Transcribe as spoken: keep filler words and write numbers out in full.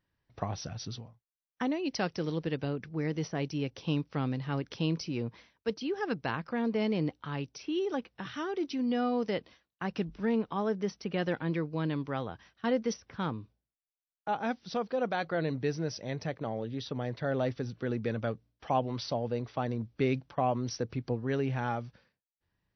process as well. I know you talked a little bit about where this idea came from and how it came to you, but do you have a background then in I T? Like, how did you know that I could bring all of this together under one umbrella? How did this come? Uh, I've, so I've got a background in business and technology, so my entire life has really been about problem solving, finding big problems that people really have